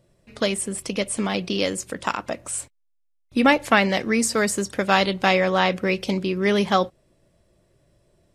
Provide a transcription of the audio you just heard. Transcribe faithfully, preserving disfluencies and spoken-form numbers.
places to get some ideas for topics. You might find that resources provided by your library can be really helpful.